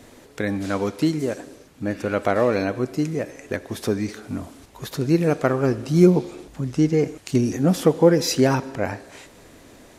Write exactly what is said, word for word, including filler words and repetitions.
Prendo una bottiglia, metto la parola nella bottiglia e la custodisco. No, custodire la parola di Dio vuol dire che il nostro cuore si apra